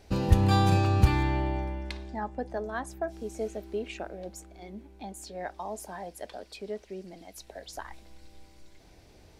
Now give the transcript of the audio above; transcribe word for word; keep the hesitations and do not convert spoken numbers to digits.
Now put the last four pieces of beef short ribs in and sear all sides about two to three minutes per side.